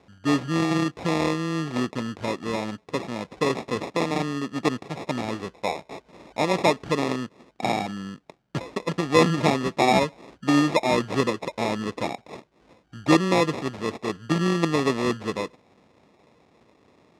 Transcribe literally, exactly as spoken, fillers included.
Disney pens, you can put your own personal taste or spin on, you can customize your thoughts. Almost like putting, um, rims on your car, these are exhibits on your thoughts. Didn't know this existed, didn't even know the word exhibit.